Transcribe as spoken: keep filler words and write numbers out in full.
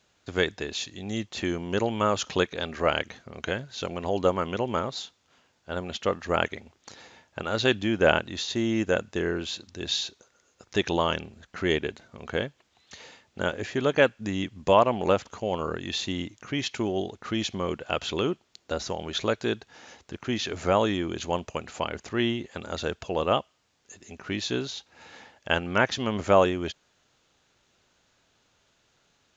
activate this, you need to middle mouse click and drag. Okay, so I'm going to hold down my middle mouse and I'm going to start dragging. And as I do that, you see that there's this thick line created. Okay, now if you look at the bottom left corner, you see crease tool, crease mode absolute. That's the one we selected. The crease value is one point five three, and as I pull it up, it increases. And maximum value is